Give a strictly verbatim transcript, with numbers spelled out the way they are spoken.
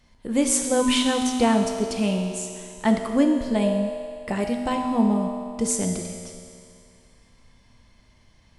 This slope shelved down to the Thames, and Gwynplaine, guided by Homo, descended it.